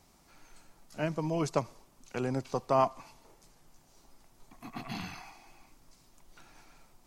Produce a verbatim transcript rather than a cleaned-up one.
Enpä muista. Eli nyt tota...